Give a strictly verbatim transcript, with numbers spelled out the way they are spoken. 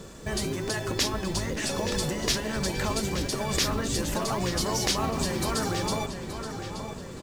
Get back up on the way. Focus this later in college with those scholarships. Following role models ain't gonna remote.